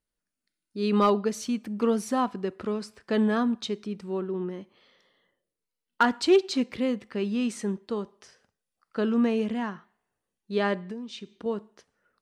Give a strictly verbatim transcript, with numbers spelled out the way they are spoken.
Ei m-au găsit grozav de prost că n-am citit volume. Acei ce cred că ei sunt tot, că lumea e rea, iar dânsii pot